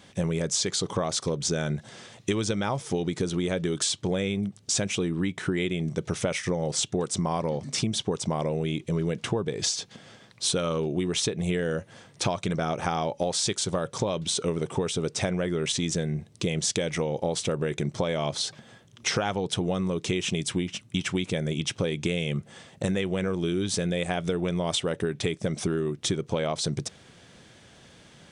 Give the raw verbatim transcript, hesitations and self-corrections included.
and we had six lacrosse clubs then. It was a mouthful because we had to explain essentially recreating the professional sports model, team sports model, and we, and we went tour-based. So we were sitting here talking about how all six of our clubs over the course of a ten regular season game schedule, All-Star break and playoffs, travel to one location each week. Each weekend, they each play a game, and they win or lose, and they have their win-loss record take them through to the playoffs. And